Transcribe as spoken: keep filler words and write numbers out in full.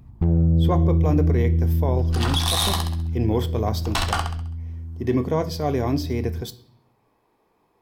Swak beplande projekte faal gemeenskappe en mors belastinggeld. Die Demokratiese Alliansie het dit gest